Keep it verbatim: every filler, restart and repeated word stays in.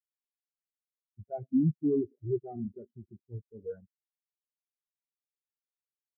In fact, the E P A has undergone reduction control program.